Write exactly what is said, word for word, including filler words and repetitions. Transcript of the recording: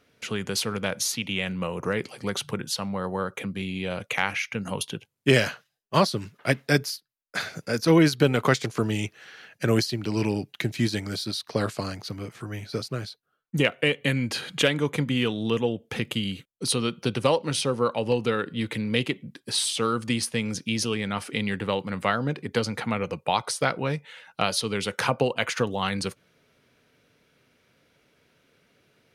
Actually, the sort of that C D N mode, right? Like let's put it somewhere where it can be uh, cached and hosted. Yeah, awesome. I, that's that's always been a question for me, and always seemed a little confusing. This is clarifying some of it for me, so that's nice. Yeah, and Django can be a little picky. So that the development server, although there you can make it serve these things easily enough in your development environment, it doesn't come out of the box that way. Uh, so there's a couple extra lines of